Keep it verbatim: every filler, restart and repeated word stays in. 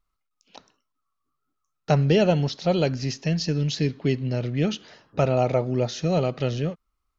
També ha demostrat l'existència d'un circuit nerviós per a la regulació de la pressió.